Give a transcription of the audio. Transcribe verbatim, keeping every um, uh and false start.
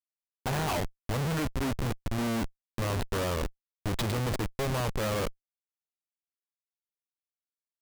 Wow, one hundred three point three miles per hour, which is almost a four mile per hour